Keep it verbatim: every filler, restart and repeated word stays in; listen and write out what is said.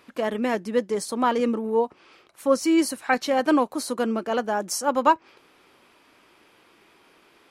arrimaha dibadda ee Soomaaliya Marwo Fawzi Yuusuf Xaaji Aadan oo ku sugan magaalada Addis Ababa